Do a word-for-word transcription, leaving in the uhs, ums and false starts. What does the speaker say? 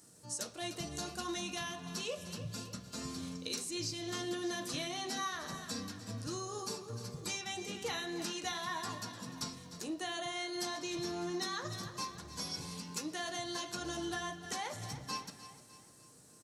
Sopra il tetto come i gatti esige la luna piena, tu diventi candida, tintarella di luna, tintarella con il latte.